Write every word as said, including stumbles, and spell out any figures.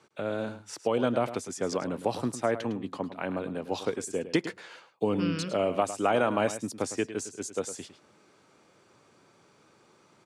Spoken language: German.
äh, spoilern darf. Das ist ja so eine Wochenzeitung, die kommt einmal in der Woche, ist sehr dick. Und mhm. äh, was leider meistens passiert ist, ist, dass sich